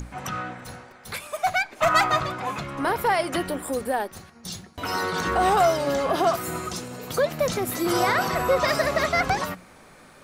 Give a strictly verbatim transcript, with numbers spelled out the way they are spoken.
ما فائدة الخوذات؟ أوه. قلت تسلية؟